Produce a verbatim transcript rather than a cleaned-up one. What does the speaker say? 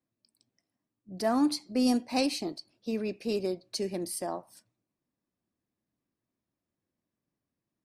"Don't be impatient," he repeated to himself.